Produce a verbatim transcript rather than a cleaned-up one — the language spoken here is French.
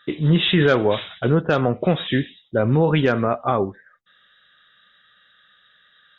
Et Nishizawa a notamment conçu la Moriyama House.